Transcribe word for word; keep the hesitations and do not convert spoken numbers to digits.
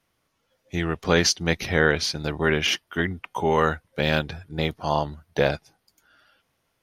He replaced Mick Harris in the British grindcore band Napalm Death.